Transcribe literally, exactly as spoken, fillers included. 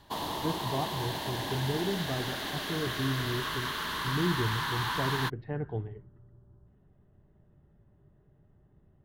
This botanist was denoted by the upper abbreviation Maiden when citing a botanical name.